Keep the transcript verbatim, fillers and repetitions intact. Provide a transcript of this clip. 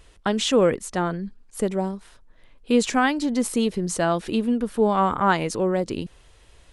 "I'm sure it's done," said Ralph. "He is trying to deceive himself even before our eyes already."